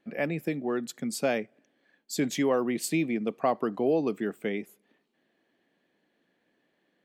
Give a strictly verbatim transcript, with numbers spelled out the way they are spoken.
anything words can say, since you are receiving the proper goal of your faith.